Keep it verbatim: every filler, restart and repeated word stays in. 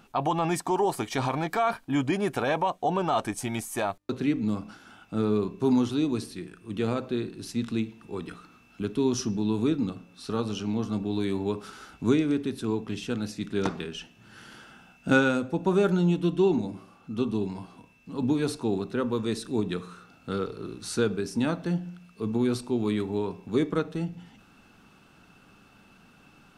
Або на низькорослих чагарниках людині треба оминати ці місця. Потрібно по можливості одягати світлий одяг. Для того, щоб було видно, одразу ж можна було його виявити, цього кліща на світлій одежі. По поверненню додому, додому обов'язково треба весь одяг з себе зняти, обов'язково його випрати.